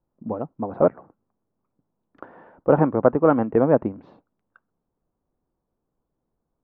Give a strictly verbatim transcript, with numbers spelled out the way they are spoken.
Bueno, vamos a verlo. Por ejemplo, particularmente me voy a Teams.